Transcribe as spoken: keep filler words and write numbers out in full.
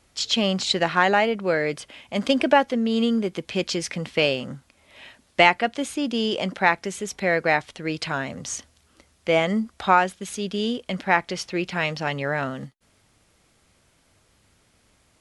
change to the highlighted words and think about the meaning that the pitch is conveying. Back up the C D and practice this paragraph three times. Then pause the C D and practice three times on your own.